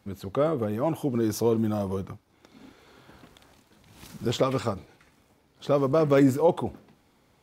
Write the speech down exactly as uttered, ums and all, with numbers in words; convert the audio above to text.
מצוקה, ויאנחו בני ישראל מן העבודה. זה שלב אחד. שלב הבא, ויזעקו.